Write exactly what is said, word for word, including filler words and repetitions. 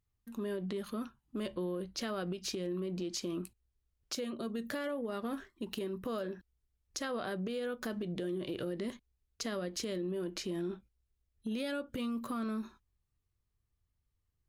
me odiko me o cawa abicel me dyeceng. Ceng obi kato woko i kin pol cawa abiro ka bi donyo i ode cawa acel me otyeno. Lyero piny kono.